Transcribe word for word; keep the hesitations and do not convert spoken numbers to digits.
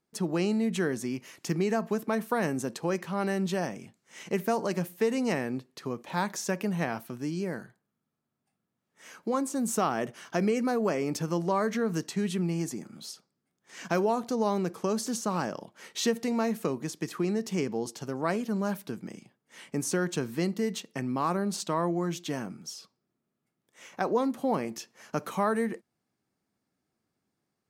to Wayne, New Jersey to meet up with my friends at ToyCon N J. It felt like a fitting end to a packed second half of the year. Once inside, I made my way into the larger of the two gymnasiums. I walked along the closest aisle, shifting my focus between the tables to the right and left of me, in search of vintage and modern Star Wars gems. At one point, a carded